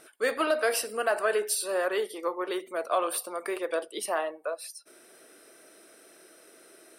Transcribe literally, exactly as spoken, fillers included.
Võib-olla peaksid mõned valitsuse ja Riigikogu liikmed alustama kõigepealt iseendast.